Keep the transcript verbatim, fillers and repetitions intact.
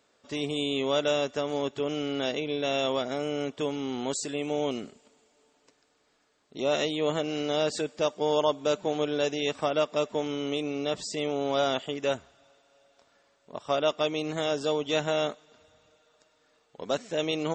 ولا تموتن إلا وأنتم مسلمون. يا أيها الناس اتقوا ربكم الذي خلقكم من نفس واحدة وخلق منها زوجها وبث منهما